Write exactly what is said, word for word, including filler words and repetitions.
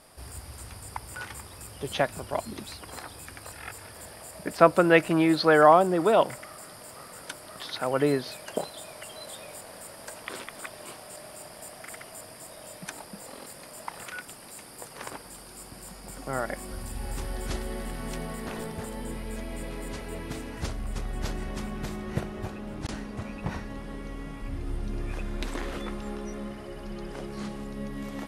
to check for problems. If it's something they can use later on, they will. That's how it is. Alright.